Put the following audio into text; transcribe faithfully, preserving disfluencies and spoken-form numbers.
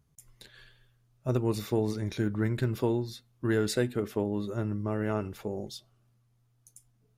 Other waterfalls include Rincon Falls, Rio Seco Falls, and Marianne Falls.